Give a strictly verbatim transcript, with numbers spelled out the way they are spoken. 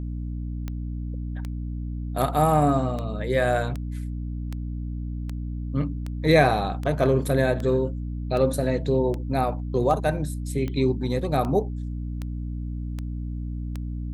Heeh, ya. Hmm, iya, kan kalau misalnya itu kalau misalnya itu nggak keluar kan si Q B-nya itu ngamuk.